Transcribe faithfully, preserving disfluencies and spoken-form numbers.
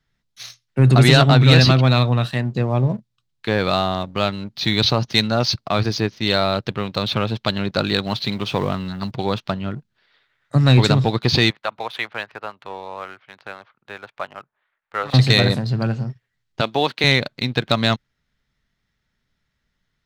¿Pero tú había, algún había problema sí... con alguna gente o algo? Que va, en plan, si ibas a las tiendas, a veces decía, te preguntaban si hablas español y tal, y algunos incluso hablan un poco de español. Anda, porque tampoco es que se, tampoco se diferencia tanto el francés del español. Pero no, sí se que parecen, se parecen. Tampoco es que intercambian